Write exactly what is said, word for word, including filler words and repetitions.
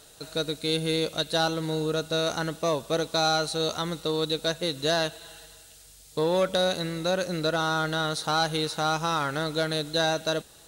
कत केहे अचल मूरत अनुभव प्रकाश अमतोज कहे जय कोट इंद्र इंद्राण साहि साहान गणित जय तर